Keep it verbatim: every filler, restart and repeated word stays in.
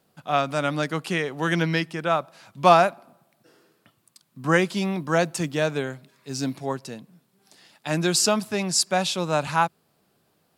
uh, that I'm like, okay, we're going to make it up. But breaking bread together is important. And there's something special that happens